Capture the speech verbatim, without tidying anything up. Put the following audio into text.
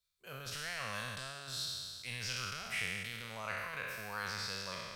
Mister Allen does in his introduction give him a lot of credit for, as he says, like,